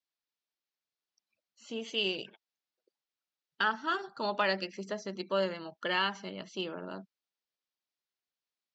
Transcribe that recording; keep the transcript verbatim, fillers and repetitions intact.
Sí, sí, ajá, como para que exista ese tipo de democracia y así, ¿verdad?